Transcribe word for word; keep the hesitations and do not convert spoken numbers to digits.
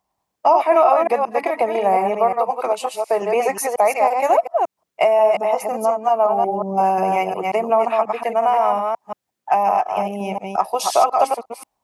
اه حلو قوي بجد، فكرة جميلة يعني. برضه ممكن اشوف البيزكس بتاعتها كده، آه، بحيث ان انا لو آه، يعني قدام لو انا حبيت ان انا آه، يعني اخش اكتر في